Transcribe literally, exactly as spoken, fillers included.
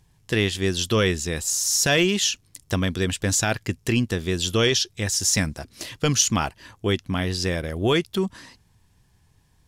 três vezes dois é seis. Também podemos pensar que trinta vezes dois é sessenta. Vamos somar. oito mais zero é oito.